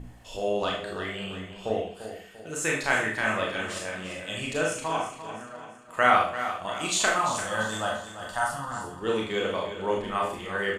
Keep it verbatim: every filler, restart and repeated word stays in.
whole like green Hulk. At the same time, you're kind of like understanding it, and he does talk. Crowd. Uh, each time I was there, they like, like cast members were really good about roping off the area